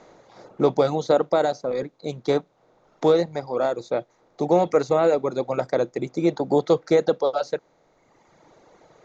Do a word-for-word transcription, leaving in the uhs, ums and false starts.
lo pueden usar para saber en qué puedes mejorar. O sea, tú como persona, de acuerdo con las características y tus gustos, ¿qué te puede hacer